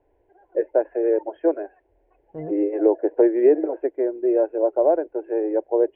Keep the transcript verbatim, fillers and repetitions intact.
estas eh, emociones. Uh-huh. Y lo que estoy viviendo sé que un día se va a acabar, entonces yo aprovecho